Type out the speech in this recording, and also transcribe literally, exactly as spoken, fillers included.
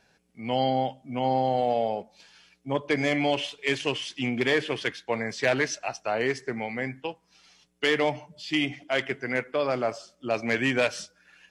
no, no, no tenemos esos ingresos exponenciales hasta este momento, pero sí hay que tener todas las, las medidas